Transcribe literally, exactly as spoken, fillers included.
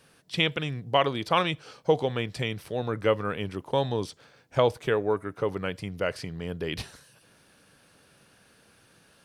Championing bodily autonomy, Hochul maintained former Governor Andrew Cuomo's healthcare worker COVID nineteen vaccine mandate.